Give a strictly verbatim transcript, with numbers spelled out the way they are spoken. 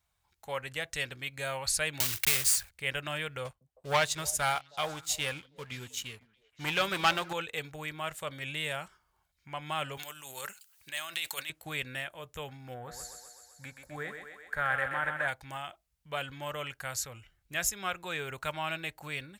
kod jatend migao Simon Case kendo noyudo wachno saa auchiel odiochieng'. Milome manogol e mbui mar familia mamalo moluor ne ondiko ni Queen ne otho mos gi kwe kare mar dak ma Balmoral Castle. Nyasi mar goyo erokamano ne Queen